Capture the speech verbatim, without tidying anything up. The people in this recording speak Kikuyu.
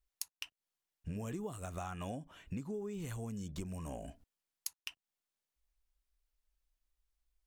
Mweri wa gathano niguo wi heho nyingi muno.